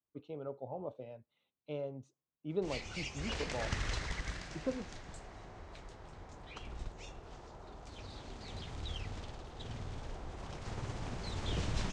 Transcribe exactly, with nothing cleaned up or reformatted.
became an Oklahoma fan, and even like P C U football, because it's